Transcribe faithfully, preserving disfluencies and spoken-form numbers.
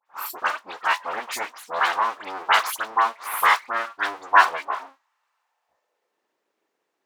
Study the Olympics level in basketball, soccer, and volleyball.